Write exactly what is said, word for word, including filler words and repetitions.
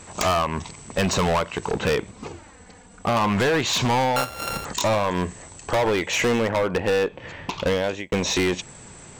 um, and some electrical tape. Um, very small, um, probably extremely hard to hit. I mean, as you can see, it's